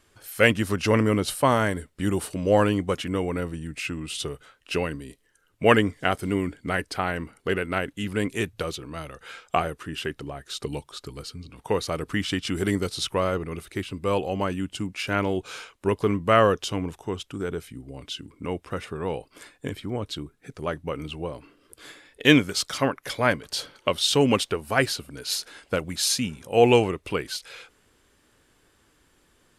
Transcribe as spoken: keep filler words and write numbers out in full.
Thank you for joining me on this fine, beautiful morning, but you know, whenever you choose to join me, morning, afternoon, nighttime, late at night, evening, it doesn't matter. I appreciate the likes, the looks, the listens, and of course, I'd appreciate you hitting that subscribe and notification bell on my YouTube channel, Brooklyn Baritone, and of course, do that if you want to. No pressure at all. And if you want to, hit the like button as well. In this current climate of so much divisiveness that we see all over the place,